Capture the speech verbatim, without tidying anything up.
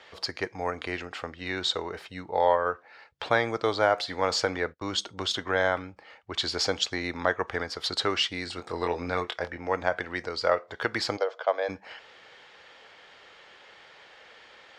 to get more engagement from you. So if you are playing with those apps, you want to send me a boost, Boostagram, which is essentially micropayments of Satoshis with a little note. I'd be more than happy to read those out. There could be some that have come in.